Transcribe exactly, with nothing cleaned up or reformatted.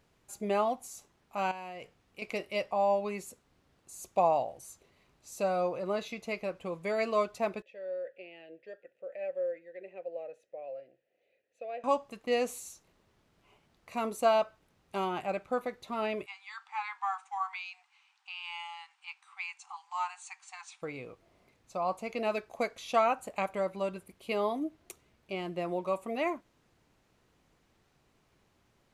melts, uh, it could, it always spalls. So unless you take it up to a very low temperature and drip it forever, you're going to have a lot of spalling. So I hope that this comes up uh, at a perfect time in your pattern bar forming, and it creates a lot of success for you. So I'll take another quick shot after I've loaded the kiln, and then we'll go from there.